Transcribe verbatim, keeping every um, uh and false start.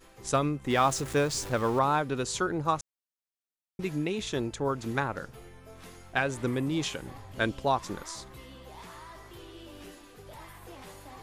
Some theosophists have arrived at a certain hostility indignation towards matter, as the Manichean and Platonists.